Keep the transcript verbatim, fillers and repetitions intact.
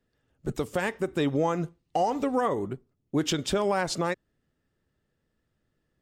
But the fact that they won on the road, which until last night,